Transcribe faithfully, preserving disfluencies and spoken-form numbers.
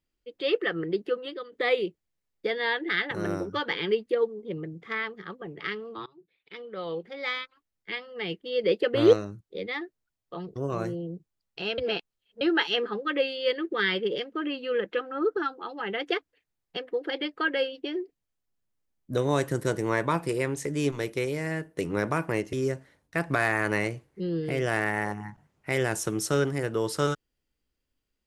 Đi trip là mình đi chung với công ty, cho nên hả là à. mình cũng có bạn đi chung thì mình tham khảo, mình ăn món ăn đồ Thái Lan, ăn này kia để cho biết à. vậy đó. Còn đúng rồi. em nè, nếu mà em không có đi nước ngoài thì em có đi du lịch trong nước không? Ở ngoài đó chắc em cũng phải đi, có đi chứ. Đúng rồi, thường thường thì ngoài Bắc thì em sẽ đi mấy cái tỉnh ngoài Bắc này, thì Cát Bà này, ừ. hay là hay là Sầm Sơn hay là Đồ Sơn.